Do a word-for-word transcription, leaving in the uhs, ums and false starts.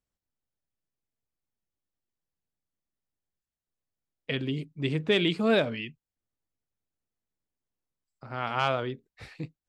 El, hi- dijiste el hijo de David. Ajá, ah, David.